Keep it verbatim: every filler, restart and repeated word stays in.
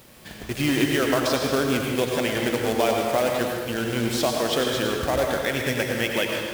If, you, if you're a Mark Zuckerberg, you've built kind of your minimal viable product, your, your new software service, your product, or anything that can make like